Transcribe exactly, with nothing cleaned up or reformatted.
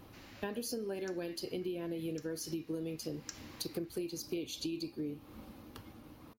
Anderson later went to Indiana University Bloomington to complete his PhD degree.